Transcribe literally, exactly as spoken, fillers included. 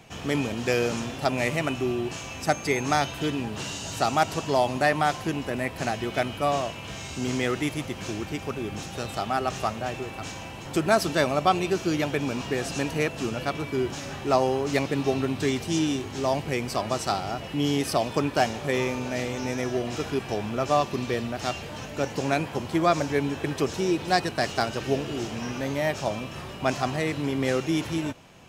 ไม่เหมือนเดิมทำไงให้มันดูชัดเจนมากขึ้นสามารถทดลองได้มากขึ้นแต่ในขณะเดียวกันก็มีเมโลดี้ที่ติดหูที่คนอื่นจะสามารถรับฟังได้ด้วยครับจุดน่าสนใจของอัลบั้มนี้ก็คือยังเป็นเหมือนเบสเมนต์เทปอยู่นะครับก็คือเรายังเป็นวงดนตรีที่ร้องเพลงสองภาษามีสองคนแต่งเพลงในในในวงก็คือผมแล้วก็คุณเบนนะครับก็ตรงนั้นผมคิดว่ามันเป็นเป็นจุดที่น่าจะแตกต่างจากวงอื่นในแง่ของมันทำให้มีเมโลดี้ที่